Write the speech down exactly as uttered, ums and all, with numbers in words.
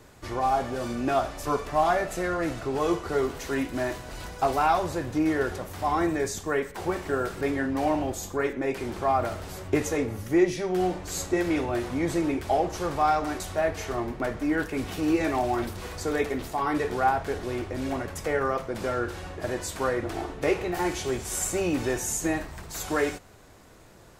Drive them nuts. Proprietary glow coat treatment allows a deer to find this scrape quicker than your normal scrape making products. It's a visual stimulant using the ultraviolet spectrum my deer can key in on so they can find it rapidly and want to tear up the dirt that it's sprayed on. They can actually see this scent scrape